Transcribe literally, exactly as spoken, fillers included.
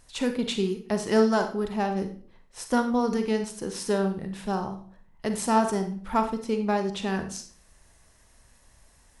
Chokichi, as ill luck would have it, stumbled against a stone and fell, and Sazin, profiting by the chance,